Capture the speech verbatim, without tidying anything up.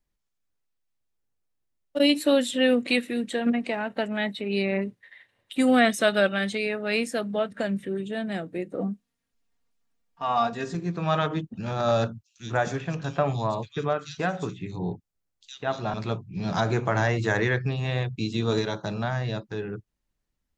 वही सोच रही हूँ कि फ्यूचर में क्या करना चाहिए, क्यों ऐसा करना चाहिए, वही सब बहुत कंफ्यूजन है अभी तो। हाँ, जैसे कि तुम्हारा अभी ग्रेजुएशन खत्म हुआ, उसके बाद क्या सोची हो? क्या प्लान, मतलब अ, आगे पढ़ाई जारी रखनी है, पीजी वगैरह करना है, या फिर